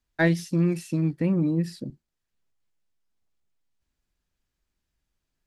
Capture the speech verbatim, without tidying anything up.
Ai, sim, sim, tem isso.